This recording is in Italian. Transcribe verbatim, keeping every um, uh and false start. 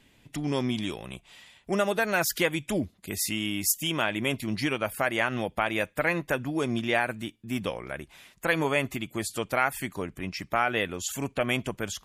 ventuno milioni. Una moderna schiavitù che si stima alimenti un giro d'affari annuo pari a trentadue miliardi di dollari. Tra i moventi di questo traffico il principale è lo sfruttamento per